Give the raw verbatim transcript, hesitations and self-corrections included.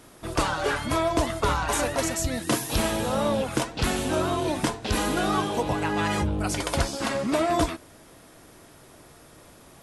Não, a sequência assim. Não, não, não. Vambora, Mario, Brasil. Não.